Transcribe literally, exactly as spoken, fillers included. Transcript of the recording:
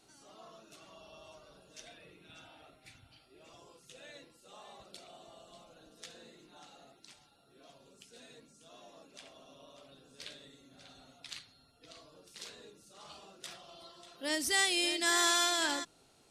Zainab.